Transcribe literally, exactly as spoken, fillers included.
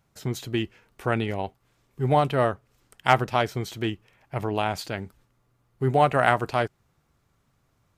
advertisements to be perennial. We want our advertisements to be everlasting. We want our advertisements